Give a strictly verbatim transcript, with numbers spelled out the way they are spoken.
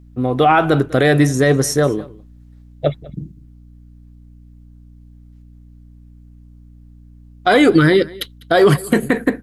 الموضوع عدى بالطريقة دي ازاي بس يلا. ايوه ما هي. ايوه.